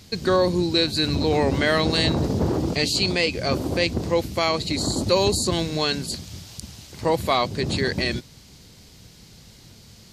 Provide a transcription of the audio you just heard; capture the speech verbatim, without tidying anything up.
The girl who lives in Laurel, Maryland, and she made a fake profile. She stole someone's profile picture and